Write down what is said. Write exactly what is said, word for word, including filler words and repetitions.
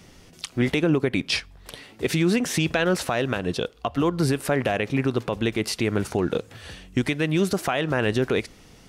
We'll take a look at each. If you're using cPanel's file manager, upload the zip file directly to the public H T M L folder. You can then use the file manager to